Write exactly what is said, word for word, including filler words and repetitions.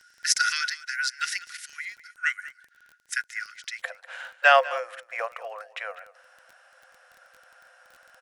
Mister Harding, there is nothing for you but ruin, said the Archdeacon, now moved beyond all endurance.